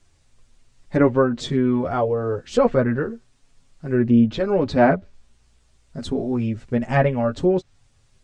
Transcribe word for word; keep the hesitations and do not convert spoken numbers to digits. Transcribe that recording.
head over to our shelf editor under the General tab. That's what we've been adding our tools.